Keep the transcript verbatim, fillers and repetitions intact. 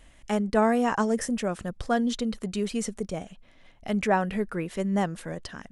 and Darya Alexandrovna plunged into the duties of the day, and drowned her grief in them for a time.